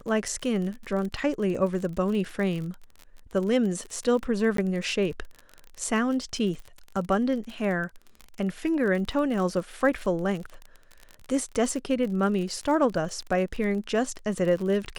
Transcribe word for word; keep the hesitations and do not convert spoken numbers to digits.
like skin drawn tightly over the bony frame, the limbs still preserving their shape, sound teeth, abundant hair, and finger and toenails of frightful length. This desiccated mummy startled us by appearing just as it had lived